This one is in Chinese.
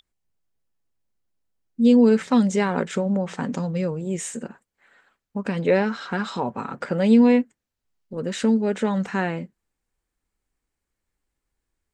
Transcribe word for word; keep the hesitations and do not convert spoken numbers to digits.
因为放假了，周末反倒没有意思的。我感觉还好吧，可能因为我的生活状态